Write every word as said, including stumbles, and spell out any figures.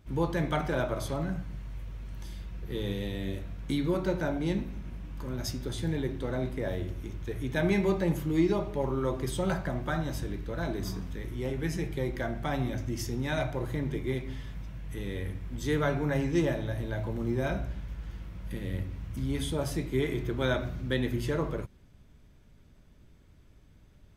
vota en parte a la persona eh, y vota también con la situación electoral que hay, ¿viste? Y también vota influido por lo que son las campañas electorales, ¿viste? Y hay veces que hay campañas diseñadas por gente que eh, lleva alguna idea en la, en la comunidad eh, y eso hace que este, pueda beneficiar o perjudicar.